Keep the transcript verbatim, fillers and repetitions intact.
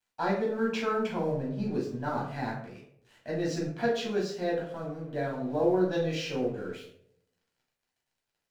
Ivan returned home, and he was not happy, and his impetuous head hung down lower than his shoulders.